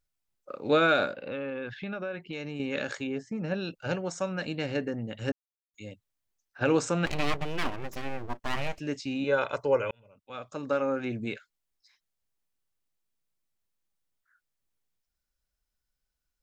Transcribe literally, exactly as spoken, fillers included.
وفي نظرك يعني يا أخي ياسين، هل هل وصلنا إلى هذا الن هذا يعني هل وصلنا إلى هذا النوع مثلًا من البطاريات التي هي أطول عمرًا وأقل ضررًا للبيئة؟